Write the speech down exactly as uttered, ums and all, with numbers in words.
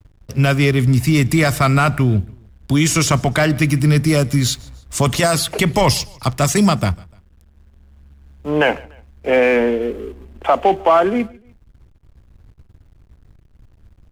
να διερευνηθεί η αιτία θανάτου που ίσως αποκάλυπτε και την αιτία της φωτιάς, και πώς, από τα θύματα? Ναι. Ε, θα πω πάλι